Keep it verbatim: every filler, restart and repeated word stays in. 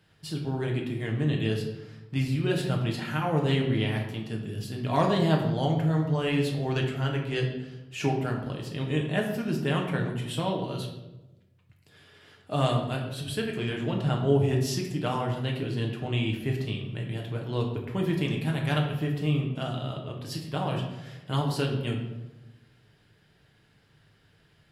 This is what we're going to get to here in a minute, is these U S companies, how are they reacting to this? And are they having long-term plays, or are they trying to get short-term plays? And, and as through this downturn, what you saw was, uh, specifically, there's one time oil hit sixty dollars, I think it was in twenty fifteen, maybe I have to go back and look, but twenty fifteen, it kind of got up to fifteen, uh, up to sixty dollars, and all of a sudden, you know,